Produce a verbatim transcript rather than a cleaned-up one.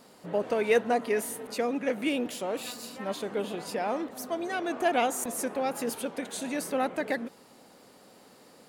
Bo to jednak jest ciągle większość naszego życia. Wspominamy teraz sytuację sprzed tych trzydziestu lat tak jakby